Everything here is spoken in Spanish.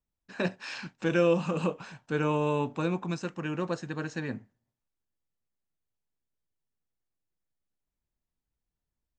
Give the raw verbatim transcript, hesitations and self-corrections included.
Pero, pero podemos comenzar por Europa si te parece bien.